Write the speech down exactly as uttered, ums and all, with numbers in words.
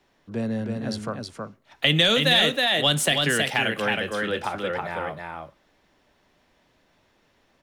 been in, been as, in a as a firm. I know, I that, know that one sector, one sector category, category that's really popular, really popular right now, right now